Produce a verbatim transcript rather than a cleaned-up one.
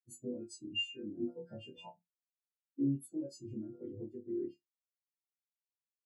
出了寝室门口开始跑，因为出了寝室门口以后就会有